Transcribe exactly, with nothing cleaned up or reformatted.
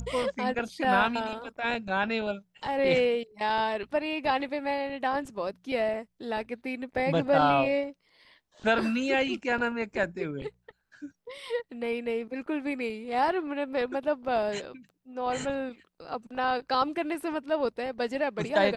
को सिंगर्स के अच्छा। नाम ही नहीं पता है, गाने बस। अरे ये यार, पर ये गाने पे मैंने डांस बहुत किया है, लाके तीन पैग बताओ, बल्लिए। शर्म नहीं आई क्या नाम है कहते हुए? नहीं नहीं, बिल्कुल भी नहीं यार, मेरे मेरे- मतलब नॉर्मल अपना काम करने से मतलब होता है, बज रहा है, बढ़िया उसका लग एक